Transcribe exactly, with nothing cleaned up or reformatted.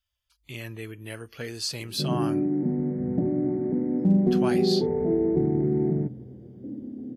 and they would never play the same song twice.